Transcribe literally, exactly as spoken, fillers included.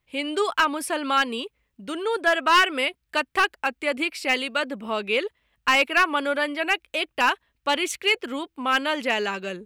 हिन्दू आ मुसलमानी दुनू दरबारमे कत्थक अत्यधिक शैलीबद्ध भऽ गेल आ एकरा मनोरञ्जनक एकटा परिष्कृत रूप मानल जाय लागल।